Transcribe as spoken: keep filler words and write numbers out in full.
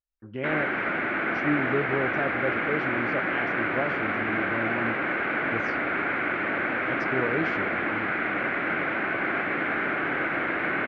organic, true liberal type of education where you start asking questions and then you go on this exploration.